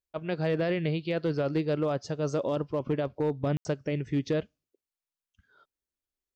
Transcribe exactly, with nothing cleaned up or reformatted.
आपने खरीदारी नहीं किया तो जल्दी कर लो, अच्छा खासा और प्रॉफिट आपको बन सकता है इन फ्यूचर।